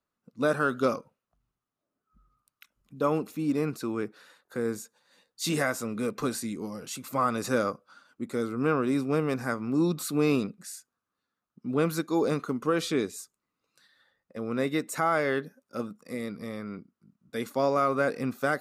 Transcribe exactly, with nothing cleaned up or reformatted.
Let her go. Don't feed into it because she has some good pussy or she fine as hell. Because remember, these women have mood swings, whimsical and capricious. And when they get tired of and and they fall out of that infat